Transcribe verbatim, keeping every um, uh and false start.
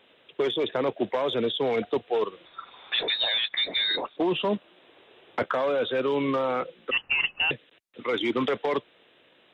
pues están ocupados en este momento por uso. Acabo de hacer una recibir un reporte